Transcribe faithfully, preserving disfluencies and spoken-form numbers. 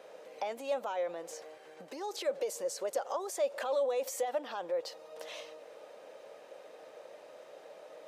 and the environment. Build your business with the OSE ColorWave seven hundred.